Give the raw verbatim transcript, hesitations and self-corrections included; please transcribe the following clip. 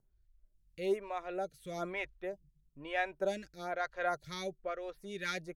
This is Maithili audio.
एहि महलक स्वामित्व, नियंत्रण आ रखरखाव पड़ोसी राज्य